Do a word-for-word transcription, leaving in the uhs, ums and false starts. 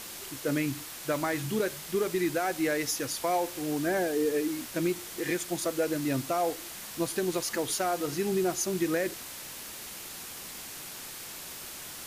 que também dá mais dura, durabilidade a esse asfalto, né? E, e também responsabilidade ambiental. Nós temos as calçadas, iluminação de L E D.